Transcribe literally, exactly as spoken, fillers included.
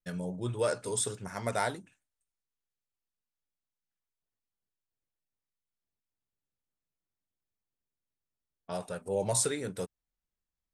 موجود وقت أسرة محمد علي؟ اه طيب، هو مصري انت؟